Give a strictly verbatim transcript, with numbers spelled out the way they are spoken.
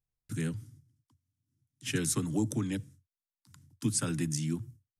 frère, Chelson reconnaît tout ça le dit